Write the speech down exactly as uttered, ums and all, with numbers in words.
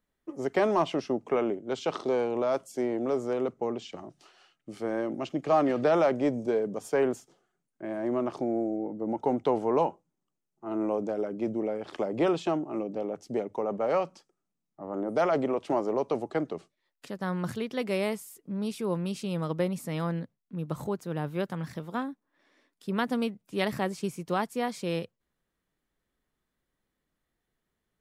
זה כן משהו שהוא כללי, לשחרר, להעצים, לזה, לפה, לשם. ומה שנקרא, אני יודע להגיד בסיילס, האם אנחנו במקום טוב או לא. אני לא יודע להגיד אולי איך להגיע לשם, אני לא יודע להצביע על כל הבעיות, אבל אני יודע להגיד לו, תשמע, זה לא טוב או כן טוב. כשאתה מחליט לגייס מישהו או מישהי עם הרבה ניסיון מבחוץ ולהביא אותם לחברה, כמעט תמיד תהיה לך איזושהי סיטואציה ש...